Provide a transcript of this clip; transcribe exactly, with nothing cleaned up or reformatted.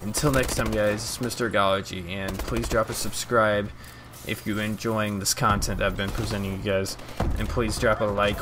Until next time, guys, it's Mister Gology, and please drop a subscribe if you're enjoying this content I've been presenting you guys, and please drop a like